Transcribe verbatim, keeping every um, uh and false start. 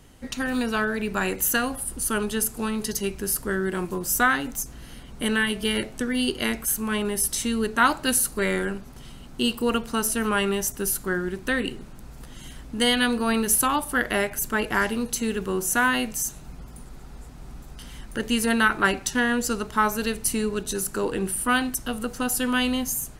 term is already by itself, so I'm just going to take the square root on both sides, and I get three x minus two without the square equal to plus or minus the square root of thirty. Then I'm going to solve for x by adding two to both sides, but these are not like terms, so the positive two would just go in front of the plus or minus,